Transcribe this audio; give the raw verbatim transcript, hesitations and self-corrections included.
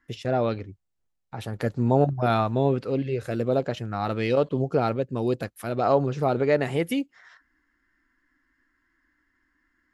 في الشارع واجري، عشان كانت ماما ماما بتقول لي خلي بالك عشان العربيات وممكن العربية تموتك. فانا بقى اول ما اشوف العربية جاية ناحيتي.